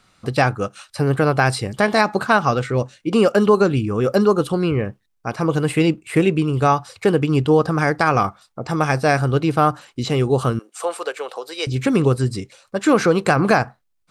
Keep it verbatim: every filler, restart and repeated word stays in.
的价格才能赚到大钱。但是大家不看好的时候，一定有 N 多个理由，有 N 多个聪明人啊，他们可能学历学历比你高，挣的比你多，他们还是大佬啊，他们还在很多地方以前有过很丰富的这种投资业绩，证明过自己。那这种时候你敢不敢